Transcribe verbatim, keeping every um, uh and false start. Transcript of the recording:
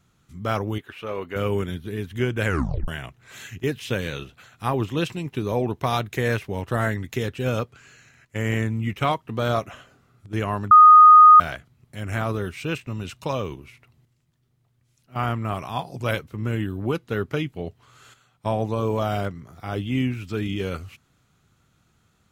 about a week or so ago, and it's, it's good to have it around. It says, I was listening to the older podcast while trying to catch up, and you talked about the Armageddon guy and how their system is closed. I'm not all that familiar with their people, although I I use the uh,